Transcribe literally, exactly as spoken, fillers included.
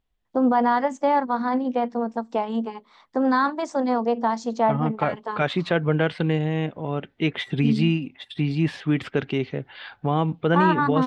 तुम बनारस गए और वहां नहीं गए तो मतलब क्या ही गए। तुम नाम भी सुने होगे काशी चाट हाँ, का, भंडार का। काशी चाट भंडार सुने हैं, और एक श्रीजी, हम्म। श्रीजी स्वीट्स करके एक है। वहाँ पता हाँ नहीं हाँ बहुत हाँ।